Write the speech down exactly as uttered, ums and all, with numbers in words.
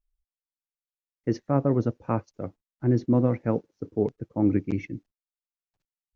His father was a pastor and his mother helped support the congregation.